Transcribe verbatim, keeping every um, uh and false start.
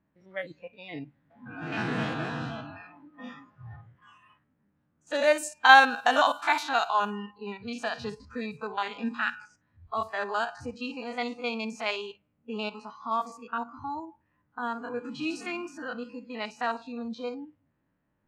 ready to kick in. So there's um, a lot of pressure on you know, researchers to prove the wider impact of their work. So do you think there's anything in, say, being able to harvest the alcohol um, that we're producing so that we could, you know, sell human gin?